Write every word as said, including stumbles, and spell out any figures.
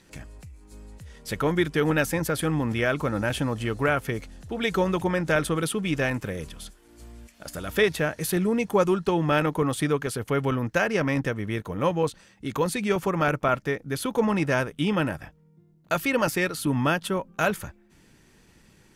Se convirtió en una sensación mundial cuando National Geographic publicó un documental sobre su vida entre ellos. Hasta la fecha, es el único adulto humano conocido que se fue voluntariamente a vivir con lobos y consiguió formar parte de su comunidad y manada. Afirma ser su macho alfa.